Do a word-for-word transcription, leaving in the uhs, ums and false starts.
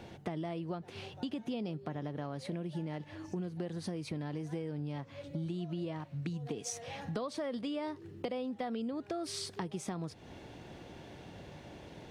Talaigua, y que tiene para la grabación original unos versos adicionales de doña Livia Vides. doce del día, treinta minutos, aquí estamos.